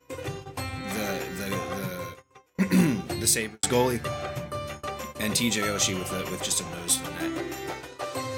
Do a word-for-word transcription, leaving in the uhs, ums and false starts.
the the the, the Sabres goalie, and T J Oshie with a, with just a nose for the net.